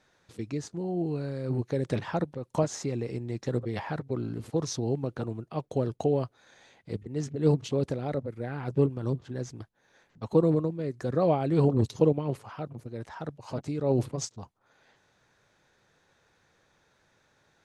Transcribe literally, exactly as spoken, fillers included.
في جسمه، و- وكانت الحرب قاسية لأن كانوا بيحاربوا الفرس، وهم كانوا من أقوى القوى. بالنسبة لهم شوية العرب الرعاع دول ما لهمش لازمة، فكونوا ان هم يتجرأوا عليهم ويدخلوا معاهم في حرب، فكانت حرب خطيرة وفاصلة.